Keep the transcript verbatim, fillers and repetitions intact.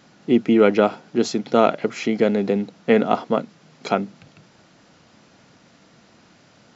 A P Rajah, Jacintha Abisheganaden and Ahmad Khan.